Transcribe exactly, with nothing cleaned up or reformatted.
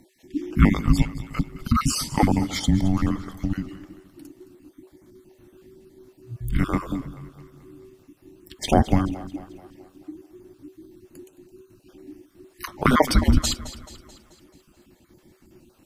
I have tickets.